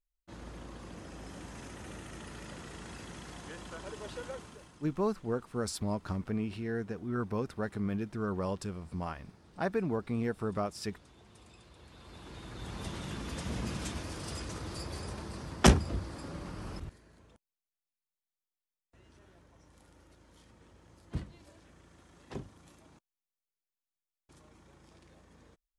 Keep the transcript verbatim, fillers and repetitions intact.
We both work for a small company here that we were both recommended through a relative of mine. I've been working here for about six...